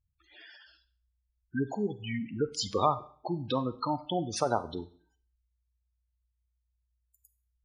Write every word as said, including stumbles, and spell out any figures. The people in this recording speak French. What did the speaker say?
Le cours du Le Petit Bras coule dans le canton de Falardeau.